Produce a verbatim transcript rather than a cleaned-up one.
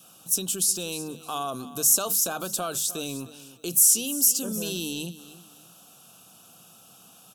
It's interesting, um, the self-sabotage thing, it seems to me